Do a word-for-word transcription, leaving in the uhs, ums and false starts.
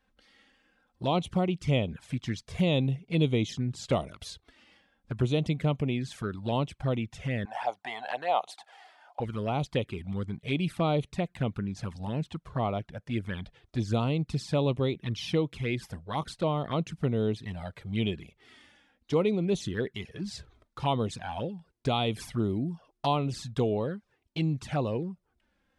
Launch Party ten features ten innovation startups. The presenting companies for Launch Party ten have been announced. Over the last decade, more than eighty-five tech companies have launched a product at the event designed to celebrate and showcase the rockstar entrepreneurs in our community. Joining them this year is Commerce Owl, Dive Through, Honest Door, Intello,